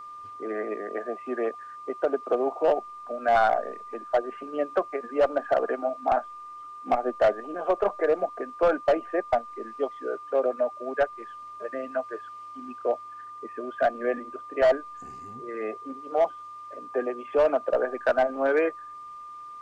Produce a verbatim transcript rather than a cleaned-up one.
eh, es decir, eh, esto le produjo una, eh, el fallecimiento, que el viernes sabremos más, más detalles. Y nosotros queremos que en todo el país sepan que el dióxido de cloro no cura, que es un veneno, que es un químico que se usa a nivel industrial. Uh-huh. eh, y vimos en televisión, a través de Canal nueve,